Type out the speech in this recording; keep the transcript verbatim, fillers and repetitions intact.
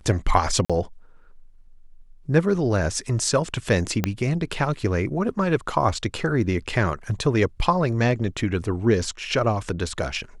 It's impossible. Nevertheless, in self-defense, he began to calculate what it might have cost to carry the account until the appalling magnitude of the risk shut off the discussion.